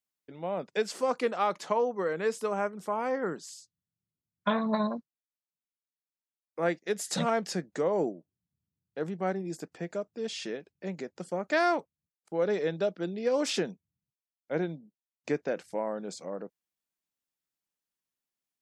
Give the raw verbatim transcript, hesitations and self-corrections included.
month. It's fucking October and they're still having fires. Uh-huh. Like, it's time to go. Everybody needs to pick up this shit and get the fuck out before they end up in the ocean. I didn't get that far in this article.